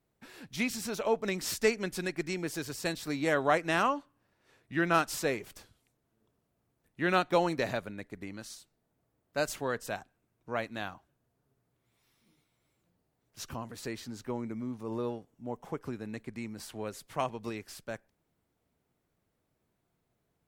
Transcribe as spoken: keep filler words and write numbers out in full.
Jesus' opening statement to Nicodemus is essentially, yeah, right now, you're not saved. You're not going to heaven, Nicodemus. That's where it's at right now. This conversation is going to move a little more quickly than Nicodemus was probably expecting.